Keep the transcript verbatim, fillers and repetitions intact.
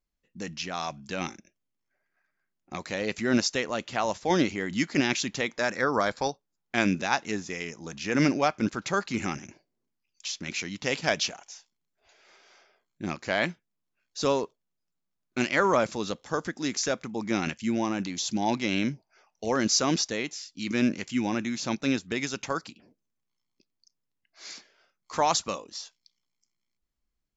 the job done. Okay, if you're in a state like California here, you can actually take that air rifle, and that is a legitimate weapon for turkey hunting. Just make sure you take headshots. Okay, so an air rifle is a perfectly acceptable gun if you want to do small game, or in some states, even if you want to do something as big as a turkey. Crossbows.